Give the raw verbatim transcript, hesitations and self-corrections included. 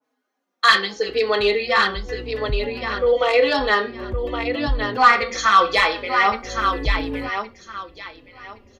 อ่านหนังสือพิมพ์วันนี้หรือยังหนังสือพิมพ์วันนี้หรือยังรู้ไหมเรื่องนั้นรู้ไหมเรื่องนั้นกลายเป็นข่าวใหญ่ไปแล้วข่าวใหญ่ไปแล้วข่าวใหญ่ไปแล้ว